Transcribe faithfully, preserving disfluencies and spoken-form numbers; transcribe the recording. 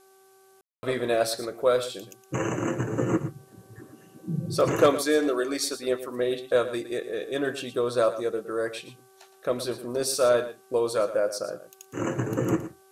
even asking the question. Something comes in, the release of the information of the energy goes out the other direction. Comes in from this side, flows out that side.